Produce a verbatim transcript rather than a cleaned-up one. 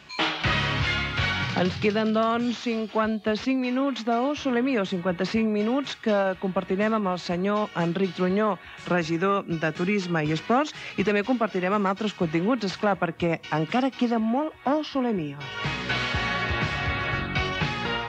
Ens queden, doncs, cinquanta-cinc minuts d'O Sole Mio, cinquanta-cinc minuts que compartirem amb el senyor Enric Trunyó, regidor de Turisme i Esports, i també compartirem amb altres continguts, esclar, perquè encara queda molt O Sole Mio.